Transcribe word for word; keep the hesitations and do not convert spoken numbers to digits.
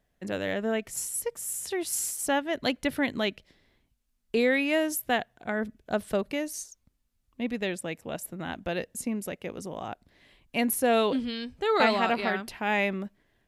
are there? Are there like six or seven like different like areas that are of focus? Maybe there's like less than that, but it seems like it was a lot. And so mm-hmm. there were I a lot, had a yeah. hard time